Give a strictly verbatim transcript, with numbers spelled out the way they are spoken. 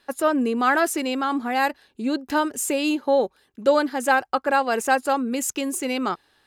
ताचो निमाणो सिनेमा म्हळ्यार युद्धम सेई हो दोन हजार अकरा वर्साचो मिस्कीन सिनेमा.